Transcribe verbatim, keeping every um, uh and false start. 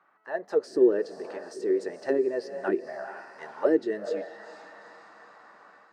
then took Soul Edge and became the series' antagonist, Nightmare. In Legends, you